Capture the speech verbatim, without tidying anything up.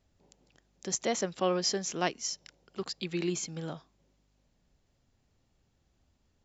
the stairs and fluorescent lights looks eerily similar